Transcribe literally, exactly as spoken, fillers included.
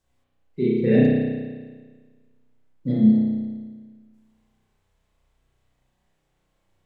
ठीक है। हम्म।